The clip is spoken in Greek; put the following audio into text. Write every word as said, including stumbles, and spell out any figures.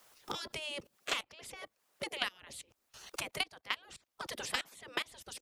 ότι έκλεισε την τηλεόραση. Και τρίτο τέλος, ότι τους άφησε μέσα στο σπίτι.